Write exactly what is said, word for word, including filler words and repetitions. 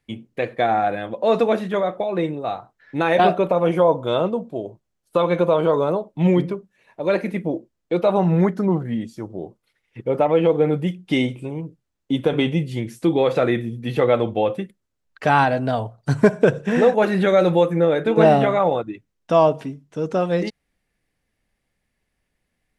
Eita caramba. Ô, tu gosta de jogar qual lane lá? Na época que Ca- eu tava jogando, pô. Sabe o que é que eu tava jogando? Muito. Agora que, tipo, eu tava muito no vício, pô. Eu tava jogando de Caitlyn e também de Jinx. Tu gosta ali de, de jogar no bot? Cara, não. Não gosta de jogar no bot, não. É? Tu gosta de Não, jogar onde? top, totalmente.